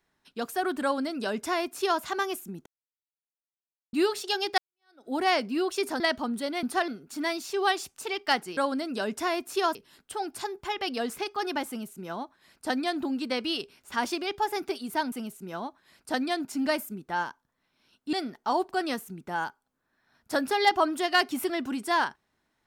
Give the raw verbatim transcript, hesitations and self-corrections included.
역사로 들어오는 열차에 치여 사망했습니다. 뉴욕시경에 따르면 올해 뉴욕시 전체 범죄는 지난 시월 십칠일까지 들어오는 열차에 치여 총 천팔백십삼 건이 발생했으며 전년 동기 대비 사십일 퍼센트 이상 발생했으며 전년 증가했습니다. 이는 아홉 건이었습니다. 전철 내 범죄가 기승을 부리자